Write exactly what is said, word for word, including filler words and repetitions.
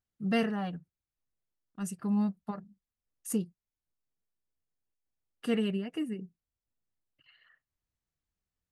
verdadero, así como por, sí, creería que sí.